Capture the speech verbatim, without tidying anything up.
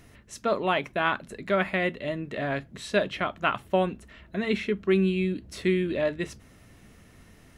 spelt like that, go ahead and uh, search up that font, and then it should bring you to uh, this